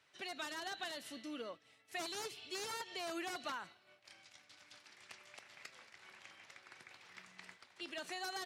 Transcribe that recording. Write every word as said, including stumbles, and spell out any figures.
preparada para el futuro. ¡Feliz Día de Europa! Y procedo a dar